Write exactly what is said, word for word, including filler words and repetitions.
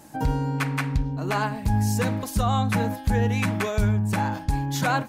I like simple songs with pretty words. I try to